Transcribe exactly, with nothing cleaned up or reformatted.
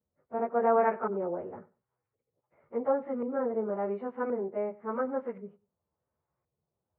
para colaborar con mi abuela. Entonces mi madre, maravillosamente, jamás nos exigió